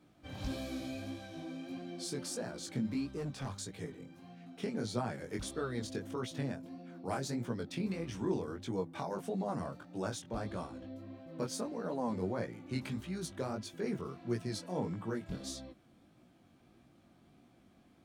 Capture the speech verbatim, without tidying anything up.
Success can be intoxicating. King Uzziah experienced it firsthand, rising from a teenage ruler to a powerful monarch blessed by God. But somewhere along the way, he confused God's favor with his own greatness.